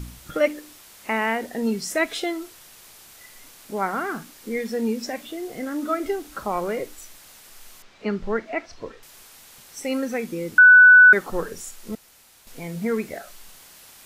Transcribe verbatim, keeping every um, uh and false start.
click add a new section. Voila, here's a new section, and I'm going to call it import export. Same as I did their course. And here we go.